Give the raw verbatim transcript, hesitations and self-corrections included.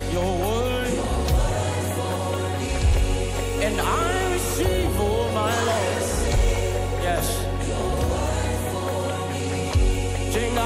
Your word, and I receive, oh my Lord. Yes.